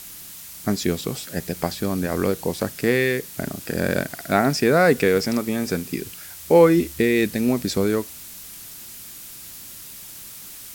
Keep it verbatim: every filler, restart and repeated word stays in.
ansiosos, este espacio donde hablo de cosas que, bueno, que dan ansiedad y que a veces no tienen sentido. Hoy eh, tengo un episodio